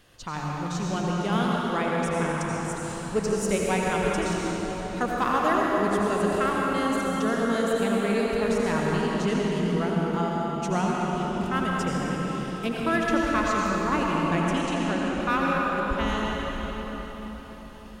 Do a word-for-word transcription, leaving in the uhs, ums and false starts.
child when she won the Young Writers Contest, which is a statewide competition. Her father, which was a columnist, journalist, and a radio personality, Jim Ingram of Drum Beat Commentary, encouraged her passion for writing by teaching her the power of the pen